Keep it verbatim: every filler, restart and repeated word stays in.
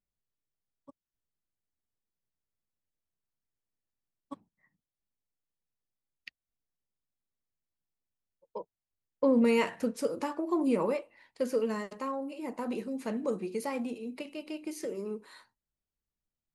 Ừ, ừ mày ạ, thực sự tao cũng không hiểu ấy. Thực sự là tao nghĩ là tao bị hưng phấn bởi vì cái giai điệu, cái cái cái cái sự